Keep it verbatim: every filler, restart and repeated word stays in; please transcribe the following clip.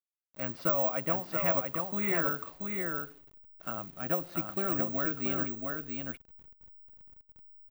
And so I don't so have a I don't clear, have a clear um, I don't see clearly, um, I don't where, see the clearly inter- where the inter-